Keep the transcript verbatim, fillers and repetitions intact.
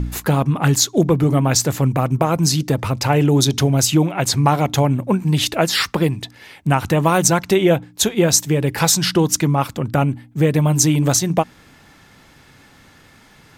Aufgaben als Oberbürgermeister von Baden-Baden sieht der parteilose Thomas Jung als Marathon und nicht als Sprint. Nach der Wahl sagte er, zuerst werde Kassensturz gemacht und dann werde man sehen, was in Baden